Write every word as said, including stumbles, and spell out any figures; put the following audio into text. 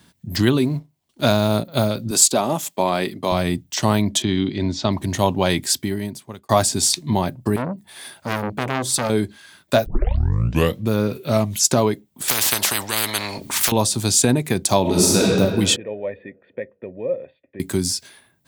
drilling uh, uh, the staff by by trying to, in some controlled way, experience what a crisis might bring, um, but also that the um, Stoic first century Roman philosopher Seneca told us that, that we should always expect the worst, because